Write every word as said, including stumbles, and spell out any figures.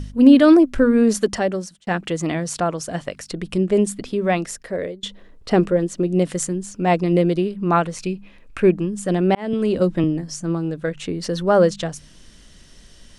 We need only peruse the titles of chapters in Aristotle's Ethics to be convinced that he ranks courage, temperance, magnificence, magnanimity, modesty, prudence, and a manly openness among the virtues as well as justice.